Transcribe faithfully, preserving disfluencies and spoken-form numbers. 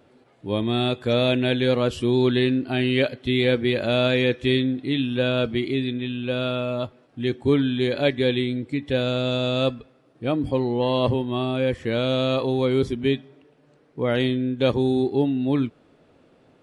وما كان لرسول أن يأتي بآية إلا بإذن الله لكل أجل كتاب يمحو الله ما يشاء ويثبت وعنده أم الكتاب